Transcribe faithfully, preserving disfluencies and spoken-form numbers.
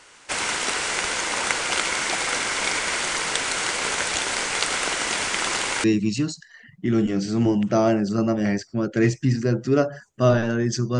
Edificios y los ñones se montaban en esos andamiajes como a tres pisos de altura para ver eso